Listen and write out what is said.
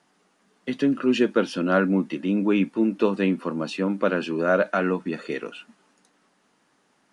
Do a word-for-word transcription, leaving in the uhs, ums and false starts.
Esto incluye personal multilingüe y puntos de información para ayudar a los viajeros.